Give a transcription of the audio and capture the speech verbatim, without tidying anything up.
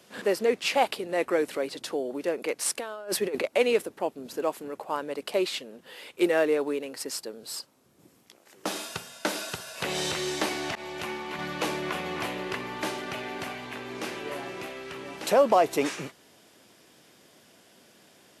There's no check in their growth rate at all. We don't get scours, we don't get any of the problems that often require medication in earlier weaning systems. Tail biting